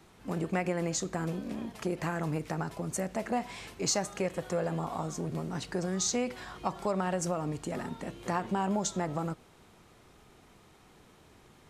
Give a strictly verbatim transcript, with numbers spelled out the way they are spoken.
mondjuk megjelenés után két-három héttel már koncertekre, és ezt kérte tőlem az úgymond nagy közönség, akkor már ez valamit jelentett. Tehát már most megvan a